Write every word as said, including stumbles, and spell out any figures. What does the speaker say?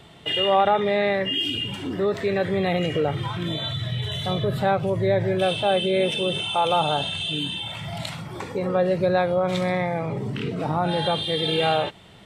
दोबारा में दो तीन आदमी नहीं निकला। हमको शक हो गया कि लगता है कि कुछ काला है। तीन बजे के लगभग में धान का फेंक दिया।